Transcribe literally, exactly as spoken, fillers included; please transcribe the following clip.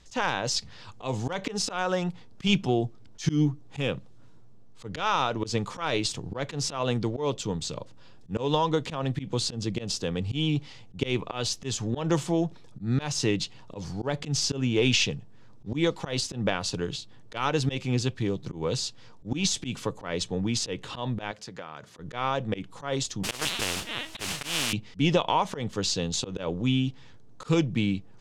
task of reconciling people to him. For God was in Christ reconciling the world to himself, no longer counting people's sins against them. And he gave us this wonderful message of reconciliation. We are Christ's ambassadors. God is making his appeal through us. We speak for Christ when we say, come back to God. For God made Christ, who never sinned, to be, be the offering for sin so that we could be